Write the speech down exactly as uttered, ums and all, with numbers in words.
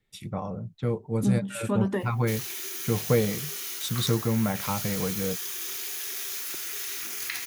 提高的。就我之前说的对，他会就会时不时给我们买咖啡，我觉得